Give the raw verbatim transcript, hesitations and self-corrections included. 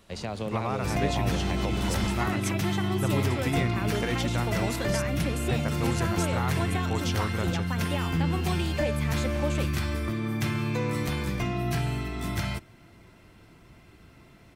一下说拉拉svečih znanaca. Da bude ubijen i treći dan na uskrs, Petar dođe na stranu i počne odvraćati.